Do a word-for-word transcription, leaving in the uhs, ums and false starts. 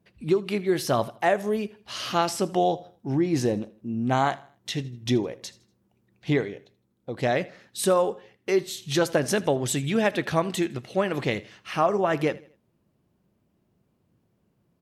you'll give yourself every possible reason not to do it, period. Okay? So it's just that simple. So you have to come to the point of, okay, how do I get